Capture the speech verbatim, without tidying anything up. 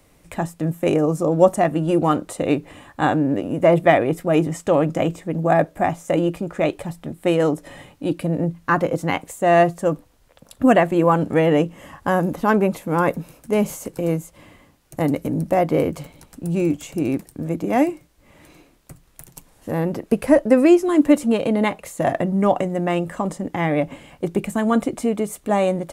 custom fields or whatever you want to. Um, there's various ways of storing data in WordPress, so you can create custom fields, you can add it as an excerpt or whatever you want really. Um, so I'm going to write, this is an embedded YouTube video. And because the reason I'm putting it in an excerpt and not in the main content area is because I want it to display in the